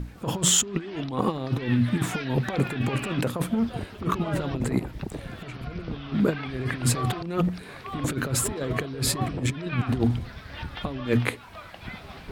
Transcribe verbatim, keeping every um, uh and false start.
iħossu li huma għadhom jiffurmaw parti importanti ħafna mill-komunità Maltija. Hemm li kien sejtuna jien fil-każ tiegħi kelli ssib niġi nibdu hawnhekk